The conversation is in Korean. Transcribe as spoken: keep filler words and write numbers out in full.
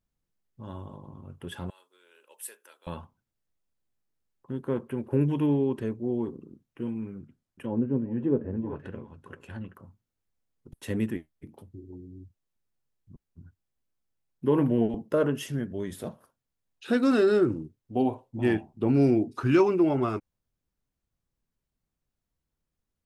어, 또 자막을 없앴다가 그러니까 좀 공부도 되고 좀, 좀 어느 정도 유지가 되는 것 같더라고. 그렇게 하니까. 재미도 있고. 음, 너는 뭐 다른 취미 뭐 있어? 최근에는 뭐, 이게 어, 너무 근력 운동화만